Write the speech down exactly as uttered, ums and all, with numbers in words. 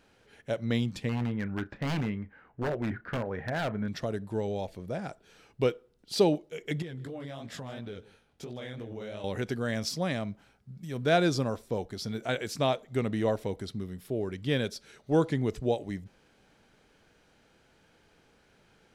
at maintaining and retaining what we currently have, and then try to grow off of that. But so again, going out and trying to to land a well or hit the grand slam, you know, that isn't our focus, and it, it's not going to be our focus moving forward. Again, it's working with what we've